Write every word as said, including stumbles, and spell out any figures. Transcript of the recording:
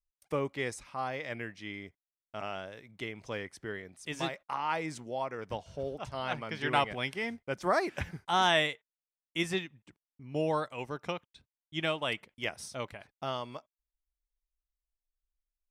focus, high energy uh, gameplay experience. Is My it... eyes water the whole time I'm doing it. Because you're not it. blinking? That's right. uh, is it more overcooked? You know, like... Yes. Okay. Um,